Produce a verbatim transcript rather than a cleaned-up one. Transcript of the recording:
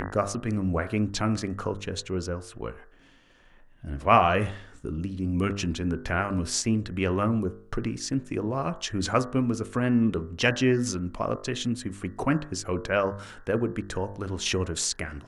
gossiping and wagging tongues in Colchester as elsewhere. And if I, the leading merchant in the town, was seen to be alone with pretty Cynthia Larch, whose husband was a friend of judges and politicians who frequent his hotel, there would be talk little short of scandal.